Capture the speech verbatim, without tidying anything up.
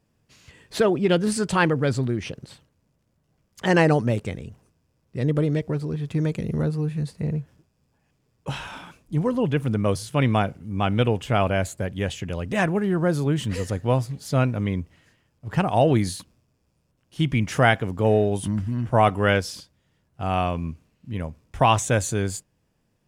So, you know, this is a time of resolutions. And I don't make any. Anybody make resolutions? Do you make any resolutions, Danny? Yeah, we're a little different than most. It's funny, my, my middle child asked that yesterday, like, Dad, what are your resolutions? I was like, well, son, I mean, I'm kind of always keeping track of goals, mm-hmm. progress, um, you know, processes.